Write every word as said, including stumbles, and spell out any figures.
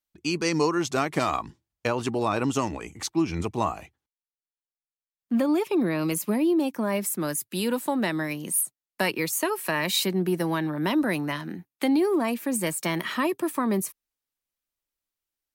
ebay motors dot com. Eligible items only. Exclusions apply. The living room is where you make life's most beautiful memories. But your sofa shouldn't be the one remembering them. The new life-resistant, high-performance